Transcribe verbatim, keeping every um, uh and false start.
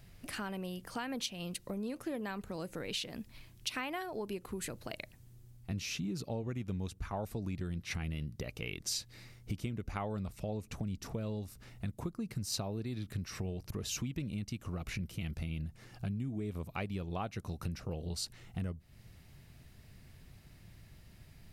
economy, climate change, or nuclear non-proliferation, China will be a crucial player. And Xi is already the most powerful leader in China in decades. He came to power in the fall of twenty twelve and quickly consolidated control through a sweeping anti-corruption campaign, a new wave of ideological controls, and a